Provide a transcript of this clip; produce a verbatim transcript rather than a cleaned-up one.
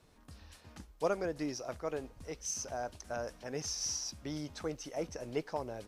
What I'm going to do is I've got an X, uh, uh, an S B twenty-eight, a Nikon, a